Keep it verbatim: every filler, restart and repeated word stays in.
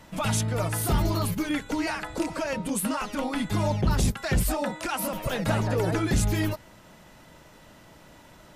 Вашка, само разбери коя кука е дознател и кой от нашите се оказа предател. Дали ще има